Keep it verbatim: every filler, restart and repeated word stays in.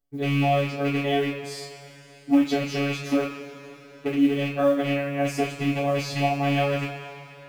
Minimize urban areas. Which I'm sure is true. But even in urban areas, such people are a small minority.